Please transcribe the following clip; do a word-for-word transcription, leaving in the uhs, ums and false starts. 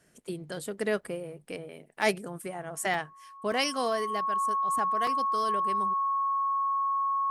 distinto. Yo creo que, que hay que confiar. O sea, por algo la persona, o sea, por algo todo lo que hemos